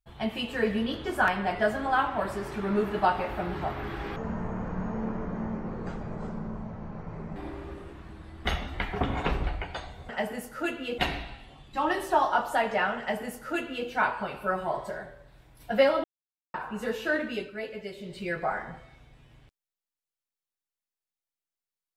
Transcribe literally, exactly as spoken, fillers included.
and feature a unique design that doesn't allow horses to remove the bucket from the hook. As this could be a, don't install upside down, as this could be a trap point for a halter. Available, these are sure to be a great addition to your barn.